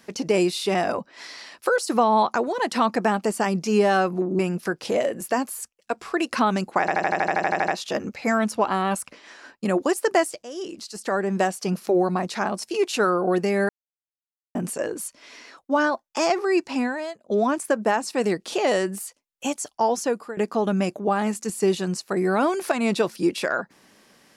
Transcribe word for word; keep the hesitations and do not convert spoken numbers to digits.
today's show. First of all, I want to talk about this idea of wing for kids. That's a pretty common question. Parents will ask, you know, what's the best age to start investing for my child's future or their finances? While every parent wants the best for their kids, it's also critical to make wise decisions for your own financial future.